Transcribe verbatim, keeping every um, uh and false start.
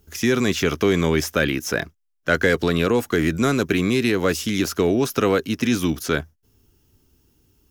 к северной чертой новой столицы. Такая планировка видна на примере Васильевского острова и Трезубца.